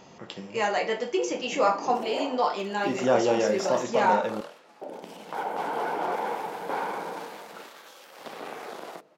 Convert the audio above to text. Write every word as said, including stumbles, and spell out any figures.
Yeah, like the, the things they teach you are completely not in line with yeah, the yeah, yeah, syllabus. Yeah.